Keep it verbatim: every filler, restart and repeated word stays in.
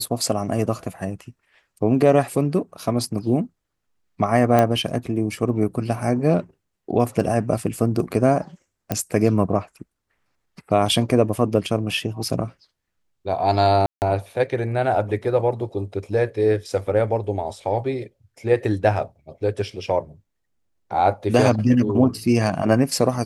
وافصل عن اي ضغط في حياتي. فقوم جاي رايح فندق خمس نجوم، معايا بقى يا باشا اكلي وشربي وكل حاجه، وافضل قاعد بقى في الفندق كده استجم براحتي. فعشان كده بفضل شرم الشيخ بصراحه. لا انا فاكر ان انا قبل كده برضو كنت طلعت في سفرية برضو مع اصحابي، طلعت الدهب ما طلعتش لشرم. قعدت فيها دهب دي انا بموت برضو. فيها، انا نفسي اروح